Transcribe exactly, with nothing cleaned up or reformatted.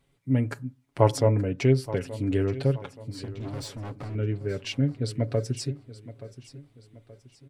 մենք բարձրանում էջ ես, դեր հինգերորդը, բանների վերջն է, ես մտածեցի, ես մտածեցի, ես մտածեցի